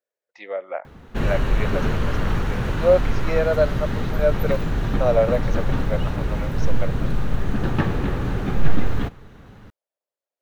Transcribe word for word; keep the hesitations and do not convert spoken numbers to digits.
la, la yo quisiera darle una oportunidad, pero no, la verdad que esa película no, no me gustó para nada.